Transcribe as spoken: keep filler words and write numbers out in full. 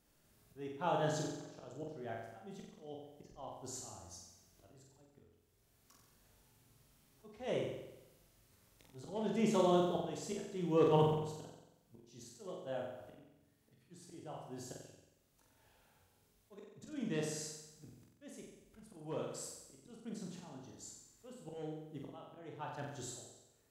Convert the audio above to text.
The power density of pressurized water reactor, that means your core is half the size. That is quite good. Okay, there's a lot of detail on, on the C F D work on a poster, which is still up there, I think, if you see it after this session. Okay, doing this, the basic principle works. It does bring some challenges. First of all, you've got that very high temperature salt.